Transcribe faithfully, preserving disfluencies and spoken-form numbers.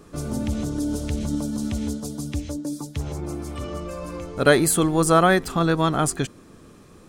رئیس الوزرای طالبان از